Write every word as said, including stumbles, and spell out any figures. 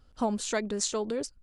Holmes shrugged his shoulders.